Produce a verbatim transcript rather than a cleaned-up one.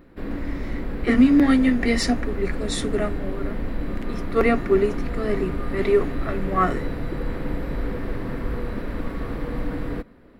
El mismo año empieza a publicar su gran obra "Historia política del Imperio Almohade".